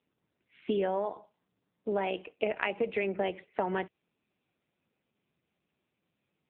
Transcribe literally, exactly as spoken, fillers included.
feel like I could drink like so much